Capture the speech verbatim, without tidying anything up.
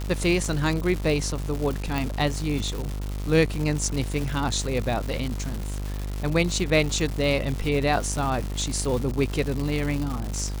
The fierce and hungry beasts of the wood came, as usual, lurking and sniffing harshly about the entrance, and when she ventured there and peered outside, she saw the wicked and leering eyes.